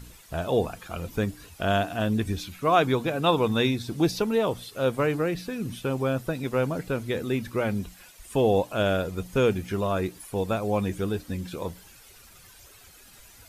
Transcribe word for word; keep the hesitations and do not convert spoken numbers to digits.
uh, all that kind of thing. Uh, and if you subscribe, you'll get another one of these with somebody else uh, very, very soon. So uh, thank you very much. Don't forget Leeds Grand for uh, the third of July for that one, if you're listening sort of